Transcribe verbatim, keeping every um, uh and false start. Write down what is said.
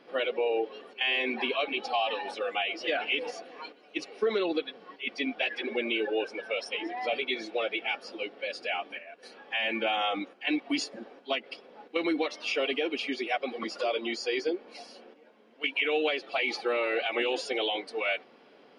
incredible, and the opening titles are amazing. Yeah. It's it's criminal that it, it didn't that didn't win the awards in the first season, because I think it is one of the absolute best out there. And um, and we like when we watch the show together, which usually happens when we start a new season, we it always plays through, and we all sing along to it.